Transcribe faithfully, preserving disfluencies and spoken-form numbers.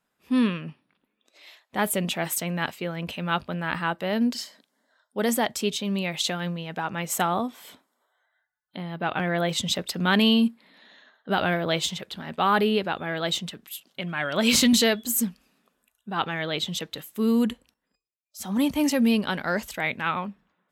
Hmm. That's interesting. That feeling came up when that happened. What is that teaching me or showing me about myself, about my relationship to money, about my relationship to my body, about my relationship in my relationships, about my relationship to food? So many things are being unearthed right now.